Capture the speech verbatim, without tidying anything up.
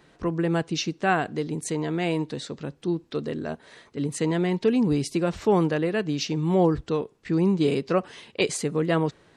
problematicità dell'insegnamento e soprattutto del, dell'insegnamento linguistico affonda le radici molto più indietro e, se vogliamo